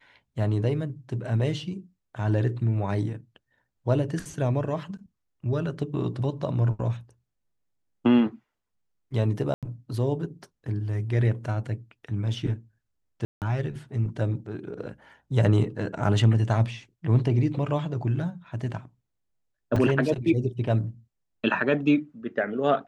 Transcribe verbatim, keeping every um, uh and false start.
يعني دايما تبقى ماشي على رتم معين، ولا تسرع مرة واحدة ولا تب- تبطأ مرة واحدة. امم. يعني تبقى ظابط الجارية بتاعتك الماشية، عارف انت م- يعني علشان ما تتعبش. لو انت جريت مرة واحدة كلها هتتعب، طب هتلاقي والحاجات نفسك مش دي، قادر تكمل. الحاجات دي بتعملوها